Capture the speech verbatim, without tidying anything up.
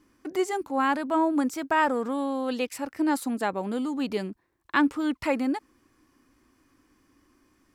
जुदि जोंखौ आरोबाव मोनसे बारुरु लेक्सार खोनासंजाबावनो लुबैदों, आं फोथायनोनो